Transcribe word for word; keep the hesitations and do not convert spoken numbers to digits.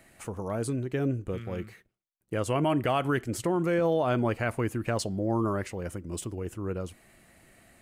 for Horizon again, but mm-hmm. like, yeah, so I'm on Godric and Stormveil. I'm like halfway through Castle Morn, or actually I think most of the way through it as